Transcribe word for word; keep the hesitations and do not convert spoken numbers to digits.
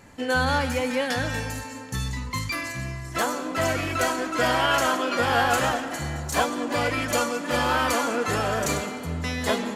나야야 담다리 담 따라마 따라 담다리 담 따라마 따라